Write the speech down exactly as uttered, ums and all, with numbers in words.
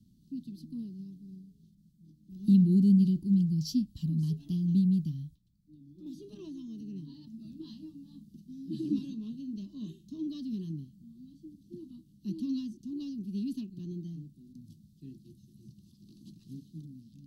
이 모든 일을 꾸민 것이 바로 맏딸 미미다. 통가족 기대 유살 갔는데.